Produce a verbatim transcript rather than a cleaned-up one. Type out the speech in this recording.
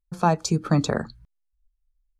five two printer.